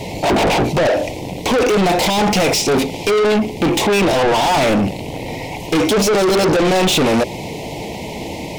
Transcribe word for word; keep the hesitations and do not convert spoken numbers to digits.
But put in the context of in between a line, it gives it a little dimension. And